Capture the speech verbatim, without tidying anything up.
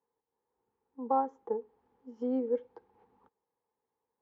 баста зиверт